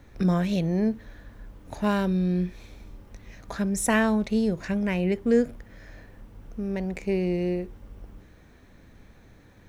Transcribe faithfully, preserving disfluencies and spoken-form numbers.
หมอเห็นความความเศร้าที่อยู่ข้างในลึกๆมันคือ